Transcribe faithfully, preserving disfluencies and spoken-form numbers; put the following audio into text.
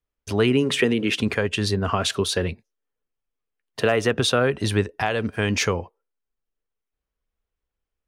leading strength and conditioning coaches in the high school setting. Today's episode is with Adam Earnshaw.